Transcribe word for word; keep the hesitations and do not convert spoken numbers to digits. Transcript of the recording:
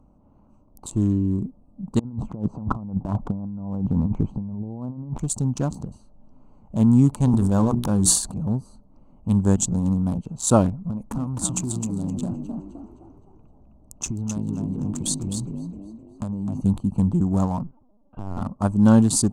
to demonstrate some kind of background knowledge and interest in the law and an interest in justice. And you can develop those skills in virtually any major. So, when it comes to choosing a major, choose a major that you're interested in and that you think you can do well on. Uh, I've noticed that